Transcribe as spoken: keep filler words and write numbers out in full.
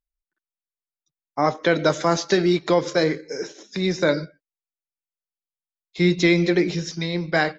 After the first week of the season, he changed his name back